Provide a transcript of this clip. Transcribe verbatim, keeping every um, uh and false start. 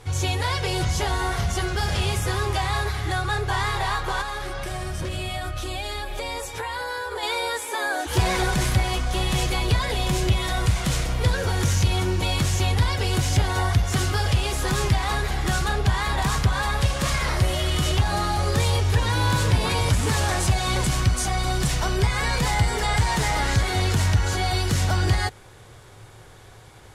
신을 비춰 전부 이 순간 너만 바라봐. Cause we'll keep this promise again. 새끼가 열리면 눈부신 빛이 날 비춰 전부 이 순간 너만 바라봐. We only promise again. Change, oh na na na na. Change, change, oh na.